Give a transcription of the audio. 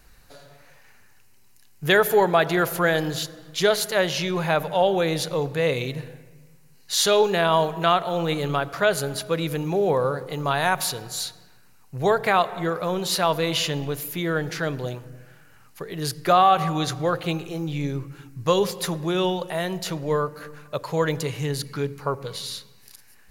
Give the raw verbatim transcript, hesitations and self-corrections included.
Therefore, my dear friends, just as you have always obeyed, so now, not only in my presence, but even more in my absence, work out your own salvation with fear and trembling, for it is God who is working in you both to will and to work according to his good purpose.